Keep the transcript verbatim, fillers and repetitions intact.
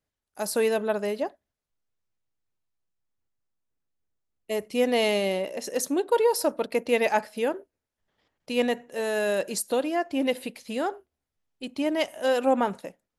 ¿Has oído hablar de ella? Eh, tiene, es, es muy curioso porque tiene acción, tiene eh, historia, tiene ficción y tiene eh, romance.